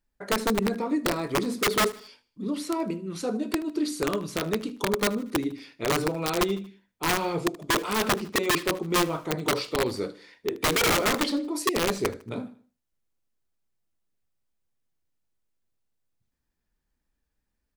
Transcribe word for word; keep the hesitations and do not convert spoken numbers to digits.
a questão de mentalidade. Hoje as pessoas não sabem, não sabem nem o que é nutrição, não sabem nem o que come para nutrir. Elas vão lá e, ah, vou comer, ah, o que tem hoje para comer uma carne gostosa? Entendeu? É uma questão de consciência, né?